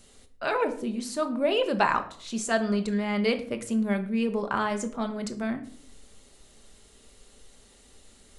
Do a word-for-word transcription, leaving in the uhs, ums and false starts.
earth are you so grave about?" she suddenly demanded, fixing her agreeable eyes upon Winterbourne.